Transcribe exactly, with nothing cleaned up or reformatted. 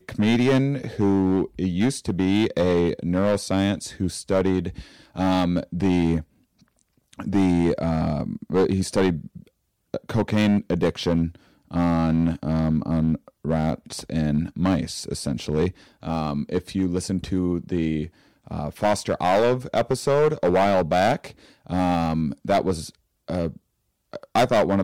comedian who used to be a neuroscience who studied um, the the um, he studied cocaine addiction on um, on rats and mice. Essentially, um, if you listen to the uh, Foster Olive episode a while back, um, that was uh, I thought one of